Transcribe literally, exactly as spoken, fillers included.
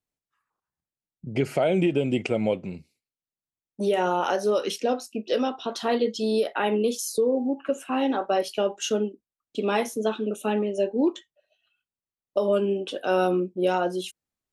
Gefallen dir denn die Klamotten? Ja, also ich glaube, es gibt immer paar Teile, die einem nicht so gut gefallen, aber ich glaube schon, die meisten Sachen gefallen mir sehr gut. Und ähm, ja, also ich